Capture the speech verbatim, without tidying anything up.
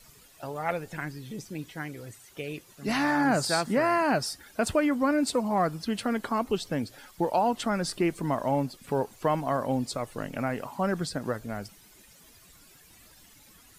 a lot of the times it's just me trying to escape from yes, my own suffering. Yes, that's why you're running so hard. That's why you're trying to accomplish things. We're all trying to escape from our own for, from our own suffering, and I one hundred percent recognize it.